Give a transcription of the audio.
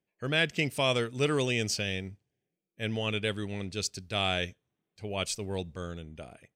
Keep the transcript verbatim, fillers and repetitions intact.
Her Mad King father, literally insane, and wanted everyone just to die, to watch the world burn and die.